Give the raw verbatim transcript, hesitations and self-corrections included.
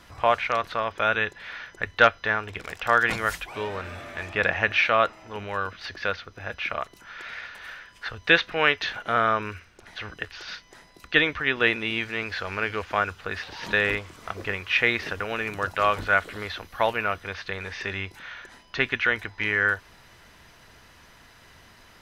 pot shots off at it. I duck down to get my targeting reticle and, and get a headshot, a little more success with the headshot. So at this point, um, it's, it's getting pretty late in the evening, so I'm going to go find a place to stay. I'm getting chased. I don't want any more dogs after me, so I'm probably not going to stay in the city. Take a drink of beer.